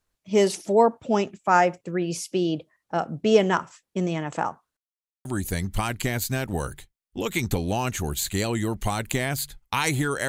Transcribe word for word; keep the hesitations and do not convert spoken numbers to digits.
his four point five three speed uh, be enough in the N F L? Everything Podcast Network. Looking to launch or scale your podcast? I Hear